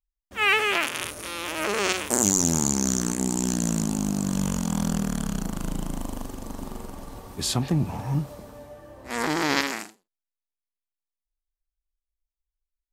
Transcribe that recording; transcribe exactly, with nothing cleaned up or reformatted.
Is something wrong?